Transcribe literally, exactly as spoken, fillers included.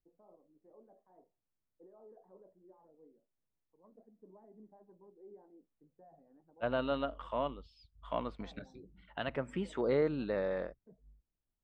اشاره، مش هيقول لك حاجه. الاي اي لا هيقول لك ان دي عربيه. فبرضه حته الوعي دي مش عايزك برضه ايه يعني تنساها، يعني احنا لا برضه لا لا لا خالص خالص مش اه ناسيه. يعني انا كان في سؤال آه،